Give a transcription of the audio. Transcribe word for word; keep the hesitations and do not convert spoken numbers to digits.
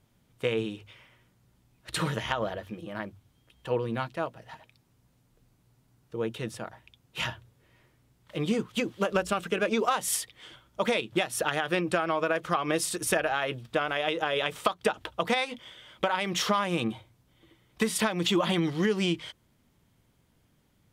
they tore the hell out of me, and I'm totally knocked out by that. The way kids are. Yeah. And you, you, let, let's not forget about you, us. Okay, yes, I haven't done all that I promised, said I'd done. I, I, I fucked up, okay? But I am trying. This time with you, I am really